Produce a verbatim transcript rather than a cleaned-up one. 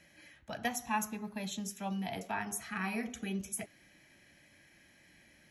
But this past paper questions from the Advanced Higher twenty-six